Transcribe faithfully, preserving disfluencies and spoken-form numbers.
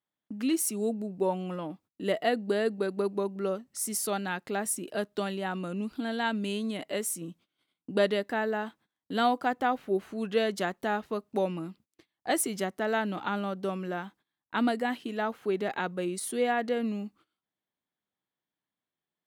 Gli si wogbugbɔ ŋlɔ le egbegbe gbegbɔgblɔ si sɔna klasi etɔ̃lia me nuxlẽla mee nye esi: Gbe ɖeka la, lãwo katã ƒo ƒu ɖe dzata ƒe kpɔ me. Esi dzata la nɔ alɔ̃ dɔm la, amegaxi la ƒoe ɖe abei sue aɖe nu.